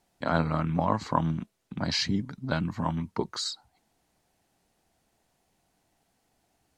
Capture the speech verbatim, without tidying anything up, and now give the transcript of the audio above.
I learn more from my sheep than from books.